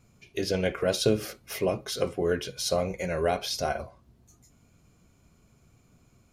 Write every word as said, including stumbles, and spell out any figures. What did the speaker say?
is an aggressive flux of words sung in a rap style.